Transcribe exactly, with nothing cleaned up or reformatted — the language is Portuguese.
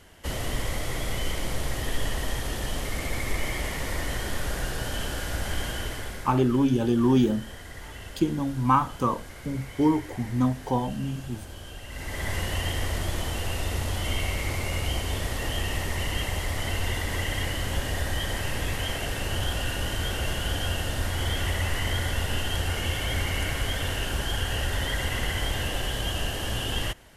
Aleluia, aleluia. Quem não mata um porco não come.